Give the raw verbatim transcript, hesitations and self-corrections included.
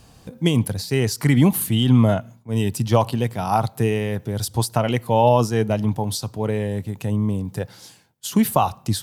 Mentre se scrivi un film, quindi ti giochi le carte per spostare le cose, dargli un po' un sapore che, che hai in mente. Sui fatti,